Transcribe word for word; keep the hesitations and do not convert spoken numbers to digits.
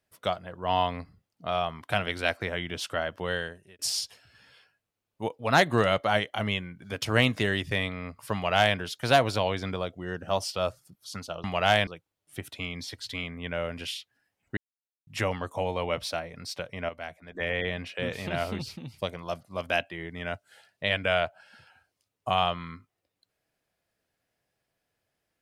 gotten it wrong, um, kind of exactly how you described, where it's, when I grew up, I, I mean, the terrain theory thing, from what I understood, because I was always into like weird health stuff since I was, from what I was like fifteen, sixteen, you know, and just read Joe Mercola website and stuff, you know, back in the day and shit, you know, who's fucking love, love that dude, you know, and, uh, um,